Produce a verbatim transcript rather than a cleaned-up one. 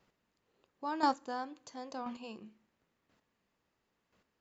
One of them turned on him.